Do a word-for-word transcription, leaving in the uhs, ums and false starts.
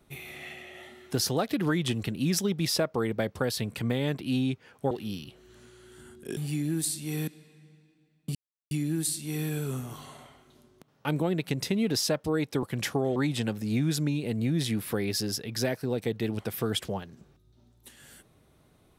The selected region can easily be separated by pressing Command E or E. Use you. Use you. I'm going to continue to separate the control region of the use me and use you phrases exactly like I did with the first one.